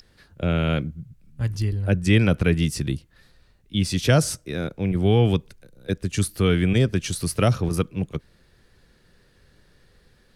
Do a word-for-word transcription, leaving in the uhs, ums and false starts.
э, отдельно. отдельно от родителей. И сейчас э, у него вот это чувство вины, это чувство страха, ну, как